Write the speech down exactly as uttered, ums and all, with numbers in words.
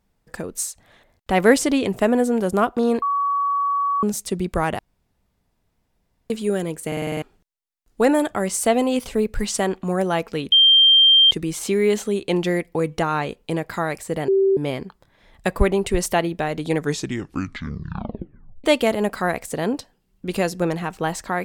coats. Diversity in feminism does not mean to be brought up. I'll give you an example. Women are seventy-three percent more likely to be seriously injured or die in a car accident than men, according to a study by the University of Virginia. They get in a car accident because women have less car